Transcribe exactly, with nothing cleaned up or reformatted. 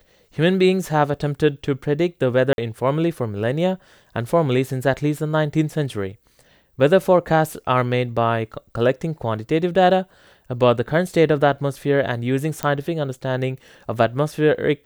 Human beings have attempted to predict the weather informally for millennia and formally since at least the nineteenth century. Weather forecasts are made by co- collecting quantitative data about the current state of the atmosphere and using scientific understanding of atmospheric